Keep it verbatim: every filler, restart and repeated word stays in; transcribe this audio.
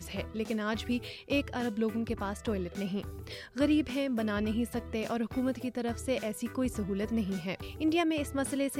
है, लेकिन आज भी एक अरब लोगों के पास टॉयलेट नहीं। गरीब हैं, बना नहीं सकते और हुकूमत की तरफ से ऐसी कोई सहूलत नहीं है। इंडिया में इस मसले से